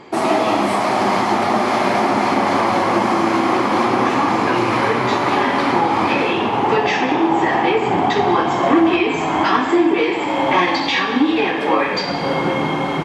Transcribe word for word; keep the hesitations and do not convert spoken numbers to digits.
towards Bugis, Pasir Ris, and Changi Airport.